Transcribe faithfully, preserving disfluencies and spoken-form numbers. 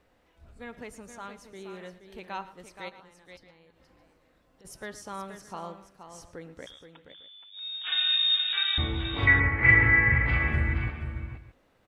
We're going to play some songs for you to kick off this great night tonight. This first song is called Spring Break. Spring Break.